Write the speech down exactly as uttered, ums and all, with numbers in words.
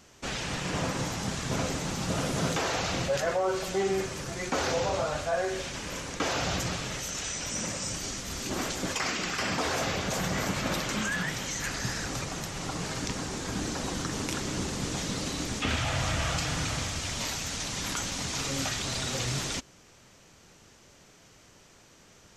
Tenemos mil litros de agua para echar el...